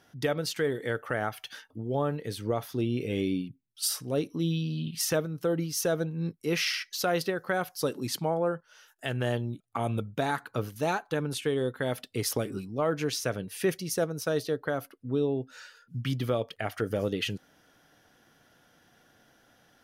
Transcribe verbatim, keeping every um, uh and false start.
demonstrator aircraft. One is roughly a slightly seven thirty-seven-ish sized aircraft, slightly smaller. And then on the back of that demonstrator aircraft, a slightly larger seven fifty-seven sized aircraft will be developed after validation.